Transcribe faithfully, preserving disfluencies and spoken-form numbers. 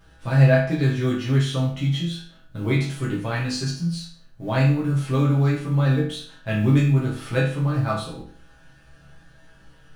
If I had acted as your Jewish song teaches and waited for divine assistance, wine would have flowed away from my lips and women would have fled from my household.